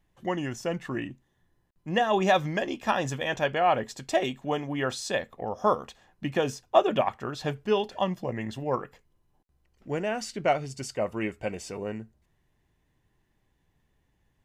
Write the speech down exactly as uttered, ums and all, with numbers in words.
twentieth century. Now we have many kinds of antibiotics to take when we are sick or hurt, because other doctors have built on Fleming's work. When asked about his discovery of penicillin,